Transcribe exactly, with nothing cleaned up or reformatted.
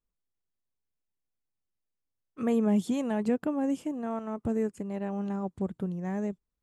Me imagino, yo como dije, no, no he podido tener aún la oportunidad de